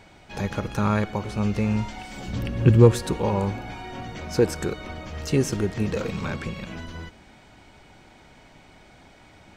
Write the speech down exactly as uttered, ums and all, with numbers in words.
tiger type or something. It works to all, so it's good. She is a good leader in my opinion.